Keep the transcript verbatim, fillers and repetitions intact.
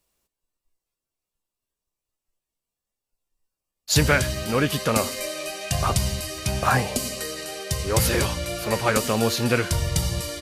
新平、乗り切ったな。は、はい。よせよ。そのパイロットはもう死んでる。